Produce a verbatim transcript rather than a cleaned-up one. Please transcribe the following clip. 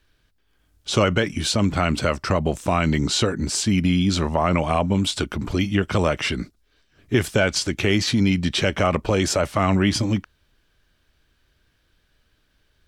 So I bet you sometimes have trouble finding certain C Ds or vinyl albums to complete your collection. If that's the case, you need to check out a place I found recently